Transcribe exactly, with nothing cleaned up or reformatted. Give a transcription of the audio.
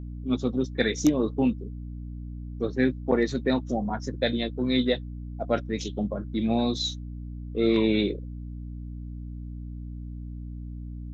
nosotros crecimos juntos. Entonces, por eso tengo como más cercanía con ella, aparte de que compartimos eh,